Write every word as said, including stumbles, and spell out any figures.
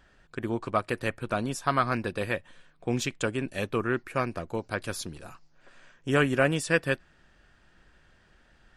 그리고 그 밖에 대표단이 사망한 데 대해 공식적인 애도를 표한다고 밝혔습니다. 이어 이란이 새 대